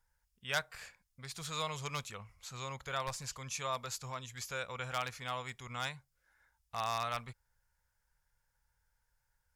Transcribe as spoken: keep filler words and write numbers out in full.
Jak bys tu sezónu zhodnotil? Sezónu, která vlastně skončila bez toho, aniž byste odehráli finálový turnaj. A rád bych